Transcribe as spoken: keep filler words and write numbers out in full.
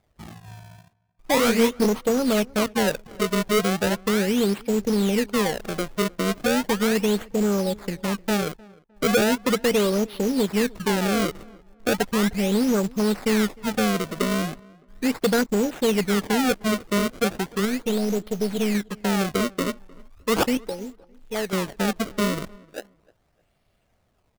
Federal Minister Mark Butler is including Blackberry in strengthening Medicare for the fifteen of general election campaign. The day for the federal election is yet to be announced, but the campaigning on policies has already begun. Mister Butler says addressing the post-tax issues related to visiting the family benefits, or treatment, Gabriel's focus.